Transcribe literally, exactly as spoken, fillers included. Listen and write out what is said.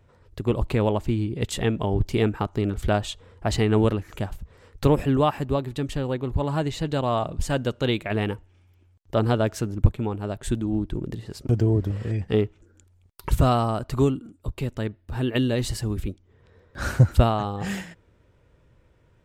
تقول أوكي والله في إتش إم أو تي إم حاطين الفلاش عشان ينور لك الكهف. تروح الواحد واقف جنب شجرة يقول والله هذه الشجرة سادة الطريق علينا. طبعا هذا أقصد البوكيمون هذاك سدود ومدري اسمه سدود إيه. إيه فتقول أوكي طيب هالعلة إيش أسوي فيه؟ ف